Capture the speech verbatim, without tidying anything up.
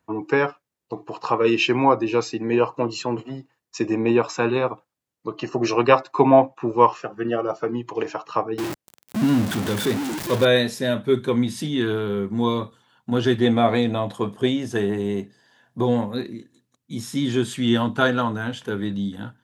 mon père. Donc pour travailler chez moi, déjà c'est une meilleure condition de vie, c'est des meilleurs salaires. Donc il faut que je regarde comment pouvoir faire venir la famille pour les faire travailler. Mmh, tout à fait. Oh ben, c'est un peu comme ici. euh, moi, moi j'ai démarré une entreprise et bon, ici je suis en Thaïlande, hein, je t'avais dit, hein.